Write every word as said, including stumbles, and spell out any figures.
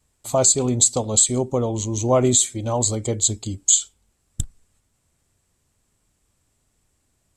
Fàcil instal·lació per als usuaris finals d'aquests equips.